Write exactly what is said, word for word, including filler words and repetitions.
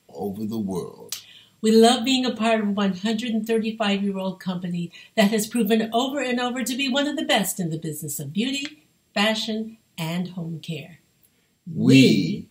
over the world. We love being a part of a one hundred thirty-five-year-old company that has proven over and over to be one of the best in the business of beauty, fashion, and home care. We